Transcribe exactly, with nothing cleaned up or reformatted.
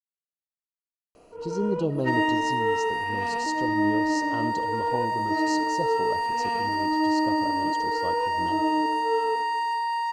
It is in the domain of disease that the most strenuous and, on the whole, the most successful efforts have been made to discover a menstrual cycle in men.